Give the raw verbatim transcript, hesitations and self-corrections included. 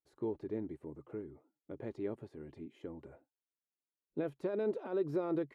escorted in before the crew, a petty officer at each shoulder. "Lieutenant Alexander